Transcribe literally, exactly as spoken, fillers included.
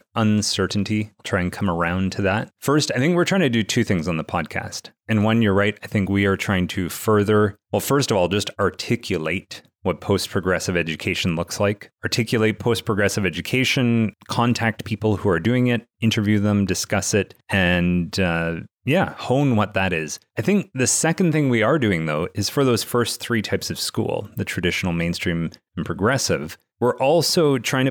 uncertainty. I'll try and come around to that. First, I think we're trying to do two things on the podcast. And one, you're right, I think we are trying to further, well, first of all, just articulate what post-progressive education looks like. Articulate post-progressive education, contact people who are doing it, interview them, discuss it, and uh, yeah, hone what that is. I think the second thing we are doing, though, is for those first three types of school, the traditional, mainstream, and progressive, we're also trying to